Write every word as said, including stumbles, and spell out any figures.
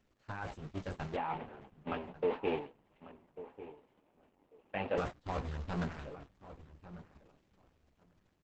ถ้าสิ่งที่จะสัญญามันโอเคมันโอเคแป้งจะรับผิดชอบถ้ามันหาย